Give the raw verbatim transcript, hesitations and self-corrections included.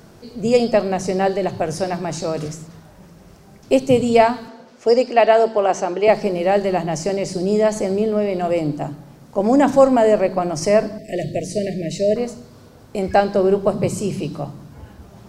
Día Internacional de las Personas Mayores. Este día fue declarado por la Asamblea General de las Naciones Unidas en mil novecientos noventa como una forma de reconocer a las personas mayores en tanto grupo específico.